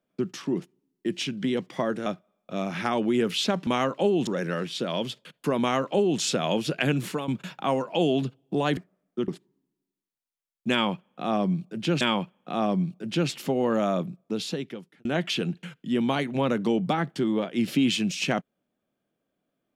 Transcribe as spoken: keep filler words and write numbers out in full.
the truth. It should be a part of uh, how we have separated our old ourselves from our old selves and from our old life. The truth. Now, um, just now, um, just for uh, the sake of connection, you might want to go back to uh, Ephesians chapter